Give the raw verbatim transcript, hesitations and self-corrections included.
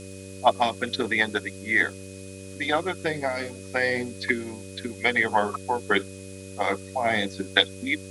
uh, up until the end of the year. The other thing I am saying to, to many of our corporate uh, clients is that we